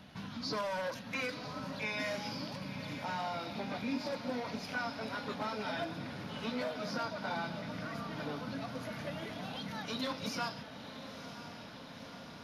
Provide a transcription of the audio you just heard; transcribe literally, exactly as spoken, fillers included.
So, if, if uh, kung mag-isip mo isa kang atubangan, inyong isa ka, ano, inyong isa